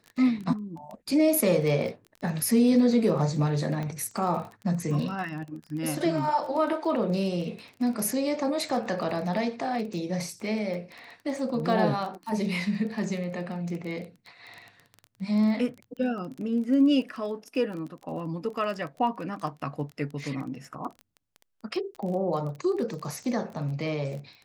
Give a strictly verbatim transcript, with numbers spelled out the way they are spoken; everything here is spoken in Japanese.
うんあうん。の、いちねん生で、あの、水泳の授業始まるじゃないですか、夏に。はい、ありますね。それうん。が終わる頃に、なんか水泳楽しかったから習いたいって言い出して、で、そこかおお。ら始める、始めた感じで。ね。え、じゃあ、水に顔つけるのとかは元からじゃあ怖くなかった子ってことなんですか？結構、あの、プールとか好きだったので、